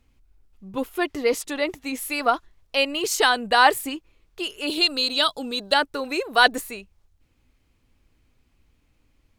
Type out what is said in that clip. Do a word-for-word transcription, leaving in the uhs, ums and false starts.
Buffet restaurant ਦੀ ਸੇਵਾ ਇੰਨੀ ਸ਼ਾਨਦਾਰ ਸੀ ਕੀ ਇਹ ਮੇਰੀਆਂ ਉਮੀਦਾਂ ਤੋਂ ਵੀ ਵੱਧ ਸੀ!